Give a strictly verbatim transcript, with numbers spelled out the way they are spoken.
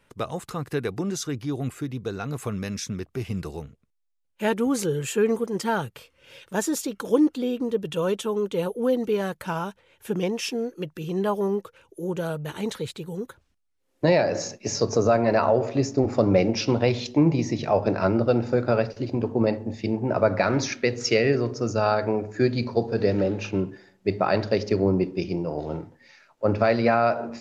Beauftragter der Bundesregierung für die Belange von Menschen mit Behinderung. Herr Dusel, schönen guten Tag. Was ist die grundlegende Bedeutung der U N B R K für Menschen mit Behinderung oder Beeinträchtigung? Naja, es ist sozusagen eine Auflistung von Menschenrechten, die sich auch in anderen völkerrechtlichen Dokumenten finden, aber ganz speziell sozusagen für die Gruppe der Menschen mit Beeinträchtigungen, mit Behinderungen. Und weil ja